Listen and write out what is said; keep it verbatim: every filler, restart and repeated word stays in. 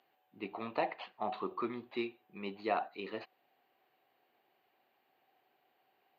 des contacts entre comité, médias et responsables